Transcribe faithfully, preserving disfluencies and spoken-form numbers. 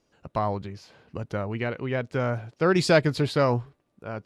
Apologies, but uh, we got we got uh, thirty seconds or so uh,